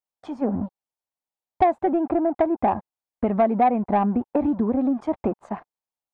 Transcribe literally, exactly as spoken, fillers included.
Decisioni. Test di incrementalità per validare entrambi e ridurre l'incertezza.